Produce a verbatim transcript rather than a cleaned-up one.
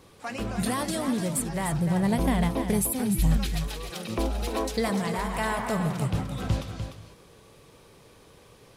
Radio Universidad de Guadalajara presenta La Maraca Atómica.